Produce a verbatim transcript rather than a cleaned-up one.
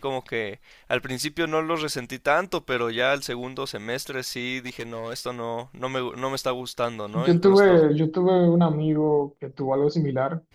como que al principio no los resentí tanto, pero ya el segundo semestre sí dije, no, esto no, no me, no me está gustando, ¿no? Yo Incluso, tuve, yo tuve un amigo que tuvo algo similar.